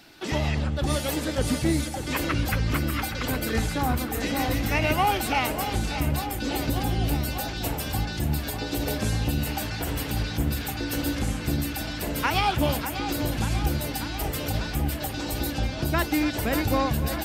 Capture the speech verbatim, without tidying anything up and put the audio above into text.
Canta con la camisa de Cachuquín. Una trenzada, una trenzada. ¡Dale bolsa! ¡Abajo! Katy, Perico.